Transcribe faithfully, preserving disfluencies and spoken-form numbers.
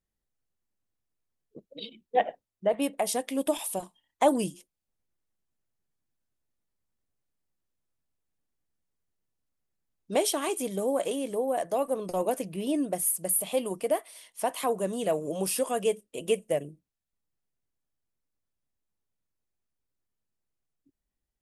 لا، ده بيبقى شكله تحفة قوي. ماشي عادي، اللي هو ايه، اللي هو درجة من درجات الجرين، بس بس حلو كده، فاتحة وجميلة ومشرقة جد جدا.